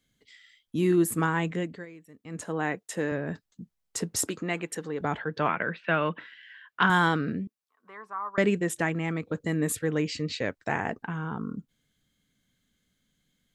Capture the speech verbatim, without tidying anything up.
use my good grades and intellect to to speak negatively about her daughter. So um, there's already this dynamic within this relationship that um,